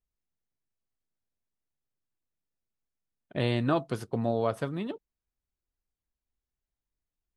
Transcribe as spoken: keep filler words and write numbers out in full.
Eh, no, pues como va a ser niño.